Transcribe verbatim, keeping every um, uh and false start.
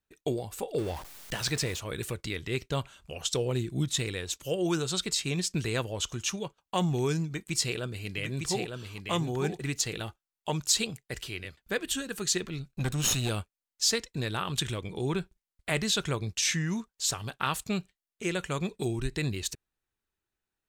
ord for ord. Der skal tages højde for dialekter, vores dårlige udtale af sproget, og så skal tjenesten lære vores kultur og måden, vi taler med hinanden vi på, taler med hinanden og måden, at vi taler om ting at kende. Hvad betyder det for eksempel, når du siger, sæt en alarm til klokken otte? Er det så klokken tyve samme aften, eller klokken otte den næste?